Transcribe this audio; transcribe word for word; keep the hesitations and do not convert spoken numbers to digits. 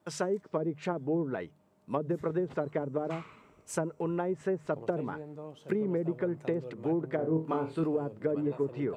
व्यावसायिक परीक्षा बोर्डलाई मध्य प्रदेश सरकारद्वारा सन् उन्नाइस सय सत्तर मा प्री मेडिकल टेस्ट बोर्डका रूपमा सुरुवात गरिएको थियो।